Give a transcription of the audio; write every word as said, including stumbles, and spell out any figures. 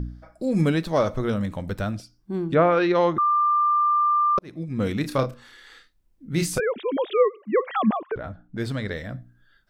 omöjligt att vara på grund av min kompetens. Mm. Jag, jag det är omöjligt för att vissa det är som är grejen.